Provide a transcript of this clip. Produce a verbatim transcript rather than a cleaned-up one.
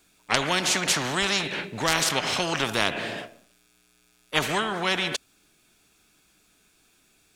I want you to really grasp a hold of that. If we're ready to